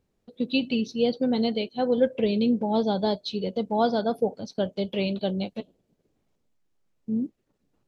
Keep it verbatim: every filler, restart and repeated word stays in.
क्योंकि टीसीएस में मैंने देखा है वो लोग ट्रेनिंग बहुत ज्यादा अच्छी देते हैं, बहुत ज्यादा फोकस करते हैं ट्रेन करने पे। हम्म।